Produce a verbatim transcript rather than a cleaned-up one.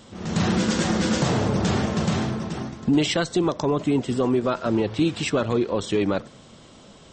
نشست مقامات انتظامی و امنیتی کشورهای آسیای مرکزی